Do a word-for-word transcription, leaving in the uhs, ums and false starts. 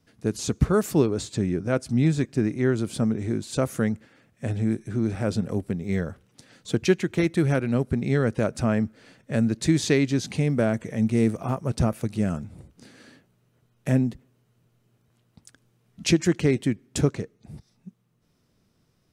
that's superfluous to you. That's music to the ears of somebody who's suffering and who, who has an open ear. So Chitraketu had an open ear at that time, and the two sages came back and gave Atmatattva Gyan. And Chitraketu took it.